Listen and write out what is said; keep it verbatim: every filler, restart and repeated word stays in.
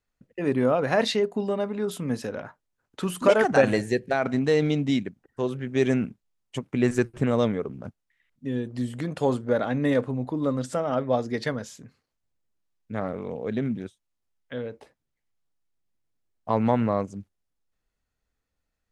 Ne veriyor abi? Her şeye kullanabiliyorsun mesela. Tuz, Ne kadar karabiber. lezzet verdiğinde emin değilim. Toz biberin çok bir lezzetini alamıyorum ben. e, düzgün toz biber, anne yapımı kullanırsan abi vazgeçemezsin. Ha, öyle mi diyorsun? Evet. Almam lazım.